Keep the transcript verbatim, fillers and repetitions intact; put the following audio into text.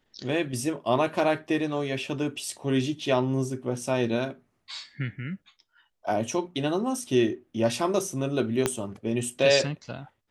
Ve bizim ana karakterin o yaşadığı psikolojik yalnızlık vesaire Hı hı. e, çok inanılmaz ki yaşamda sınırlı biliyorsun. Venüs'te Kesinlikle.